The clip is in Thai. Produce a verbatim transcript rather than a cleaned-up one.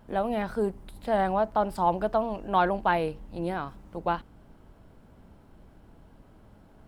แล้วไงคือแสดงว่าตอนซ้อมก็ต้องน้อยลงไปอย่างเงี้ยเหรอถูกปะ